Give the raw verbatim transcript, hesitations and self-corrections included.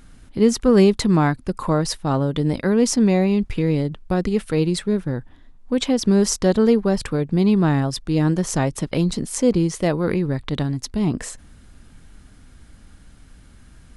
It is believed to mark the course followed in the early Sumerian period by the Euphrates River, which has moved steadily westward many miles beyond the sites of ancient cities that were erected on its banks.